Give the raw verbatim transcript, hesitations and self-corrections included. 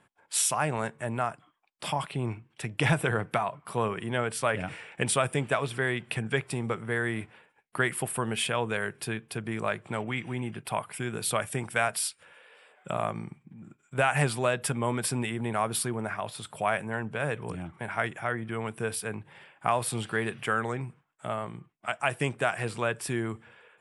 silent and not talking together about Chloe. You know, it's like, yeah. and so I think that was very convicting, but very grateful for Michelle there to to be like, no, we we need to talk through this. So I think that's um, that has led to moments in the evening, obviously when the house is quiet and they're in bed. Well, yeah. man, how how are you doing with this? And Allison's great at journaling. Um, I, I think that has led to